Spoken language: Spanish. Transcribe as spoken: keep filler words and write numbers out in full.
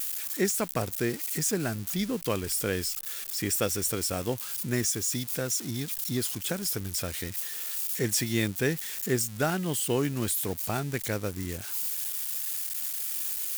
Esta parte es el antídoto al estrés. Si estás estresado, necesitas ir y escuchar este mensaje. El siguiente es: danos hoy nuestro pan de cada día.